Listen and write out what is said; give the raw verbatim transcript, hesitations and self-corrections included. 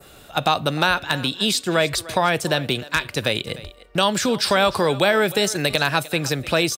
about the map and the Easter eggs prior to them being activated. Now, I'm sure Treyarch are aware of this and they're going to have things in place